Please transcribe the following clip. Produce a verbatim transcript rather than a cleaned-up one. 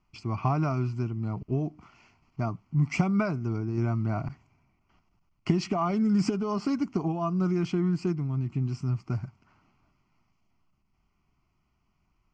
İşte ben hala özlerim ya. O ya mükemmeldi böyle İrem ya. Keşke aynı lisede olsaydık da o anları yaşayabilseydim on ikinci sınıfta.